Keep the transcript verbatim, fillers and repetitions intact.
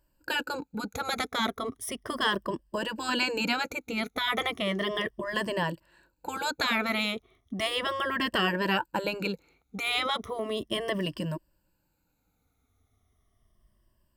ഹിന്ദുക്കൾക്കും ബുദ്ധമതക്കാർക്കും സിഖുകാർക്കും ഒരുപോലെ നിരവധി തീർത്ഥാടന കേന്ദ്രങ്ങൾ ഉള്ളതിനാൽ കുളു താഴ്വരയെ ദൈവങ്ങളുടെ താഴ്വര അല്ലെങ്കിൽ ദേവഭൂമി എന്ന് വിളിക്കുന്നു.